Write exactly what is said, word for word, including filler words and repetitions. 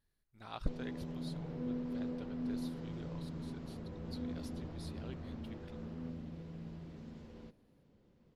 Nach der Explosion wurden weitere Testflüge ausgesetzt, zuerst die bisherigen entwickelten.